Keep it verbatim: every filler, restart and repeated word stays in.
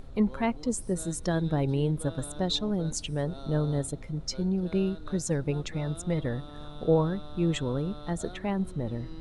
In practice, this is done by means of a special instrument known as a continuity-preserving transmitter, or usually as a transmitter.